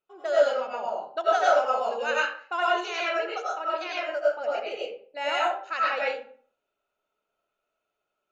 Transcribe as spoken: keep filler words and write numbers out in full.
ต้องเดินลงมาบอกต้องเดินลงมาบอกเลยว่าตอนนี้แอร์มันไม่เปิดตอนนี้แอร์มันเปิดไม่ติดแล้วผ่านไป